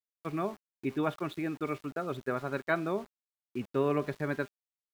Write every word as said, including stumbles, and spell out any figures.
¿no? Y tú vas consiguiendo tus resultados y te vas acercando y todo lo que se mete